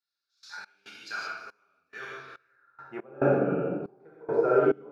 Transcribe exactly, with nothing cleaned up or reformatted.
이번에는